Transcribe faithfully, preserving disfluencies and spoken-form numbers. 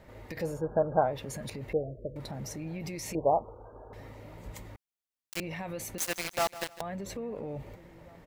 because it's the same character essentially appearing several times. So you do see that. Do you have a specific example in mind at all, or?